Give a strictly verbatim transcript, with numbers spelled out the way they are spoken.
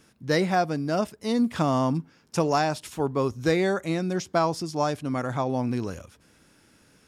they have enough income to last for both their and their spouse's life, no matter how long they live.